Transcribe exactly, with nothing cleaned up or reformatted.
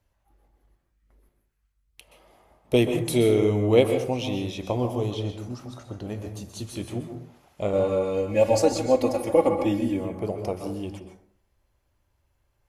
Bah écoute, euh, ouais, franchement, j'ai j'ai pas mal voyagé et tout. Je pense que je peux te donner des petits tips et tout. Euh, mais avant ça, dis-moi, toi, t'as fait quoi comme pays euh, un peu dans ta vie et tout?